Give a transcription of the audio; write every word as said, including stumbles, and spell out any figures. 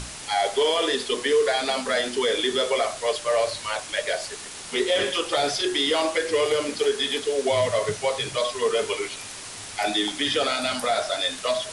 Our goal is to build Anambra into a livable and prosperous smart megacity. We aim to transit beyond petroleum into the digital world of the fourth industrial revolution and envision Anambra as an industrial